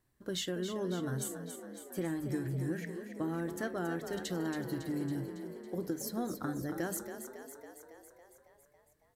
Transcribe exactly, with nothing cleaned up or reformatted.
başarılı olamaz. Tren görünür, bağırta bağırta çalar düdüğünü. O da son anda gaz